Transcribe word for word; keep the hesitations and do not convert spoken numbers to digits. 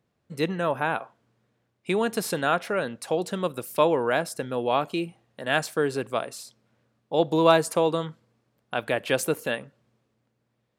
Didn't know how. He went to Sinatra and told him of the faux arrest in Milwaukee and asked for his advice. Old Blue Eyes told him, "I've got just the thing."